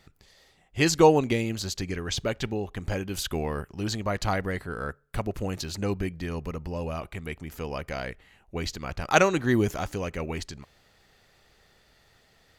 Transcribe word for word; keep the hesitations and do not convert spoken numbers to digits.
His goal in games is to get a respectable, competitive score. Losing by tiebreaker or a couple points is no big deal, but a blowout can make me feel like I wasted my time. I don't agree with I feel like I wasted my